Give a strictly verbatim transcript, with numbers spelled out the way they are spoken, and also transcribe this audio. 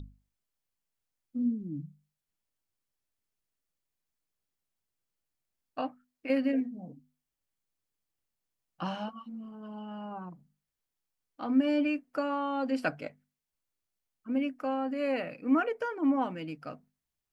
うん。あ、えーでも、ああ、アメリカでしたっけ？アメリカで、生まれたのもアメリカ。